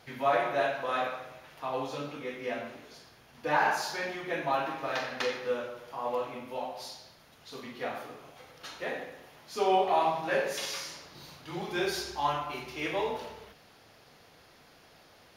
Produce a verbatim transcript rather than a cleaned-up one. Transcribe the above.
Divide that by one thousand to get the amperes. That's when you can multiply and get the power in watts. So be careful about it. Okay? So um, let's do this on a table.